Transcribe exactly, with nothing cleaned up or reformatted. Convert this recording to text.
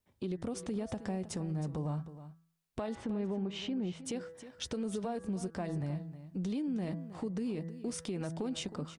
Или просто я такая темная была. Пальцы моего мужчины из тех, что называют музыкальные. Длинные, худые, узкие на кончиках,